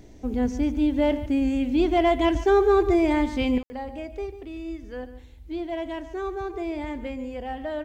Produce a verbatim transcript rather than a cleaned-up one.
Combien c'est diverti, vive la garçon vendéen, chez nous la gaieté prise. Vive la garçon vendéen, bénira le